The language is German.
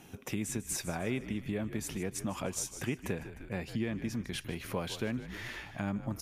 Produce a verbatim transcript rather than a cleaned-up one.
These zwei, die wir ein bisschen jetzt noch als dritte äh, hier in diesem Gespräch vorstellen. Ähm, und